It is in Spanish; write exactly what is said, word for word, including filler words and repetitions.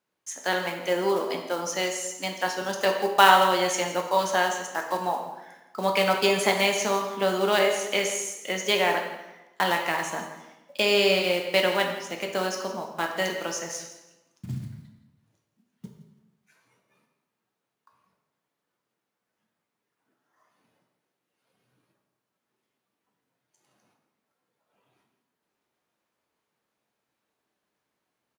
Es totalmente duro. Entonces, mientras uno esté ocupado y haciendo cosas, está como, como que no piensa en eso. Lo duro es, es, es llegar a la casa. Eh, pero bueno, sé que todo es como parte del proceso.